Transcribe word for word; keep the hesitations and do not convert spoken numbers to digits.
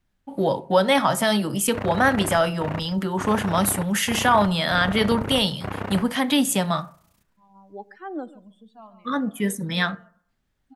国国内好像有一些国漫比较有名，比如说什么《雄狮少年》啊，这些都是电影。你会看这些吗？啊，我看了《雄狮少年》，啊，你觉得怎么样？